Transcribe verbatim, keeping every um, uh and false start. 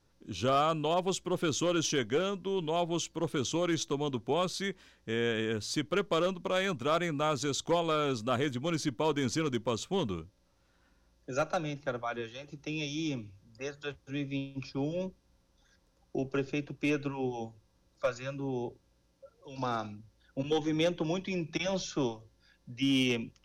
Já há novos professores chegando, novos professores tomando posse, eh, se preparando para entrarem nas escolas da rede municipal de ensino de Passo Fundo. Exatamente, Carvalho. A gente tem aí, desde dois mil e vinte e um, o prefeito Pedro fazendo uma, um movimento muito intenso de